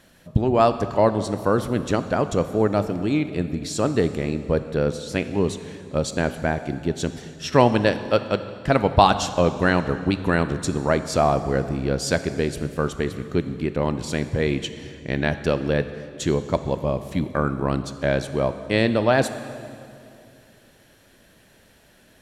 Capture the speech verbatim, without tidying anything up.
blew out the Cardinals in the first win, jumped out to a four nothing lead in the Sunday game, but uh, Saint Louis uh, snaps back and gets him. Stroman, a, a, kind of a botch uh, grounder, weak grounder to the right side where the uh, second baseman, first baseman couldn't get on the same page, and that uh, led to a couple of a uh, few earned runs as well. And the last